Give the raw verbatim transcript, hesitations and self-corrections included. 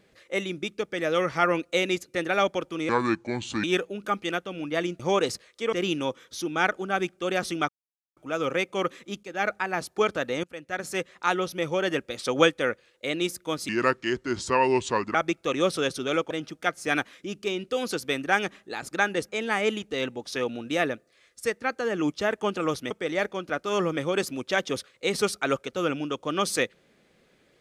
El invicto peleador Aaron Ennis tendrá la oportunidad de conseguir un campeonato mundial mejores. Quiero sumar una victoria a su inmaculado récord y quedar a las puertas de enfrentarse a los mejores del peso welter. Ennis considera que este sábado saldrá victorioso de su duelo con Chukhadzhian y que entonces vendrán las grandes en la élite del boxeo mundial. Se trata de luchar contra los mejores, pelear contra todos los mejores muchachos, esos a los que todo el mundo conoce.